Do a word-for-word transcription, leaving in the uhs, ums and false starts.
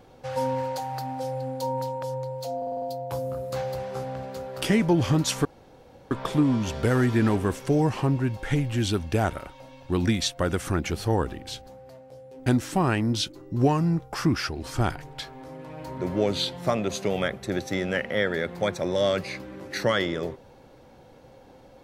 Cable hunts for clues buried in over four hundred pages of data released by the French authorities, and finds one crucial fact. There was thunderstorm activity in that area, quite a large trail.